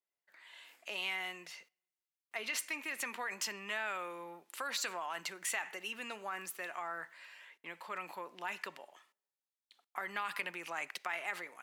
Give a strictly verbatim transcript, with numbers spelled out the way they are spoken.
And I just think that it's important to know, first of all, and to accept that even the ones that are, you know, quote unquote, likable are not going to be liked by everyone.